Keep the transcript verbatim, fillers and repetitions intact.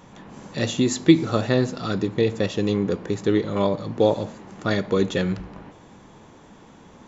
as she speaks her hands are fashioning the pastry around a ball of pineapple jam